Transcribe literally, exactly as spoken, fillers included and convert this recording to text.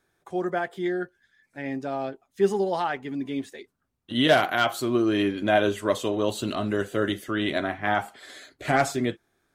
quarterback here, and uh, feels a little high given the game state. Yeah, absolutely. And that is Russell Wilson under thirty-three and a half passing